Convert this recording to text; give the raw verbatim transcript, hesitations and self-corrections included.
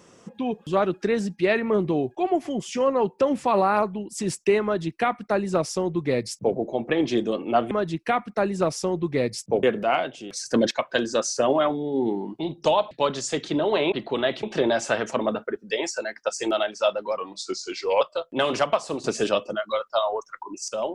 O usuário treze Pierre mandou: como funciona o tão falado sistema de capitalização do Guedes? Pouco compreendido. Na sistema de capitalização do Guedes. Na verdade, o sistema de capitalização é um, um top, pode ser que não entre, né, que entre nessa reforma da Previdência, né, que está sendo analisada agora no C C J. Não, já passou no C C J, né, agora está na outra comissão.